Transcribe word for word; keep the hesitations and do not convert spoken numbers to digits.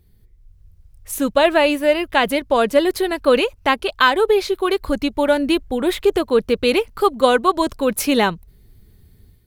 সুপারভাইজারের কাজের পর্যালোচনা করে তাকে আরও বেশি করে ক্ষতিপূরণ দিয়ে পুরস্কৃত করতে পেরে খুব গর্ব বোধ করছিলাম।